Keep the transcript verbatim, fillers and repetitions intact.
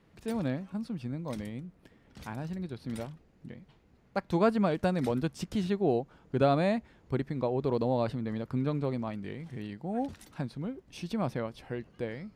그 때문에 한숨 쉬는 거는 안 하시는 게 좋습니다. 네. 딱 두 가지만 일단은 먼저 지키시고 그 다음에 브리핑과 오더로 넘어가시면 됩니다. 긍정적인 마인드. 그리고 한숨을 쉬지 마세요. 절대.